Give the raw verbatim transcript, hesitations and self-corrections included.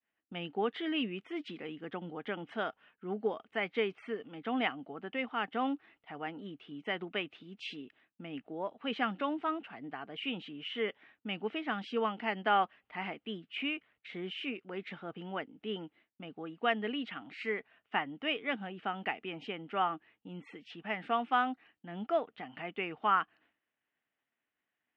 美国致力于自己的一个中国政策，如果在这次美中两国的对话中，台湾议题再度被提起，美国会向中方传达的讯息是，美国非常希望看到台海地区持续维持和平稳定。美国一贯的立场是反对任何一方改变现状，因此期盼双方能够展开对话，